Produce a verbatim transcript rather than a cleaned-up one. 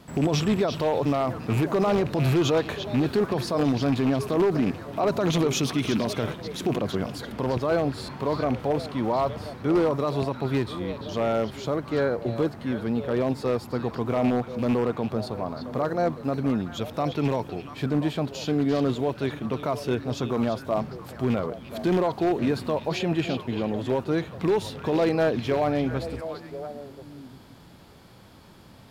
Umożliwia to na wykonanie podwyżek nie tylko w samym Urzędzie Miasta Lublin, ale także we wszystkich jednostkach współpracujących. Wprowadzając program Polski Ład, były od razu zapowiedzi, że wszelkie ubytki wynikające z tego programu będą rekompensowane. Pragnę nadmienić, że w tamtym roku siedemdziesiąt trzy miliony złotych do kasy naszego miasta wpłynęły. W tym roku jest to osiemdziesiąt milionów złotych plus kolejne działania inwestycyjne.